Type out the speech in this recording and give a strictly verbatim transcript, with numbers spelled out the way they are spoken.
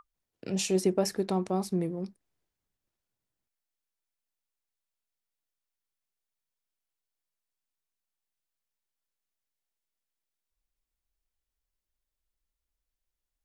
Je sais pas ce que t'en penses, mais bon.